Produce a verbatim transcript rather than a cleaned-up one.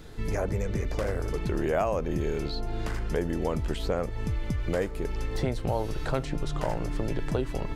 You gotta be an N B A player. But the reality is, maybe one percent make it. Teams from all over the country was calling for me to play for them.